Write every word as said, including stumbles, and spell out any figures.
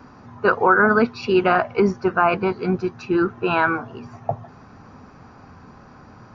The order Lichida is divided into two families.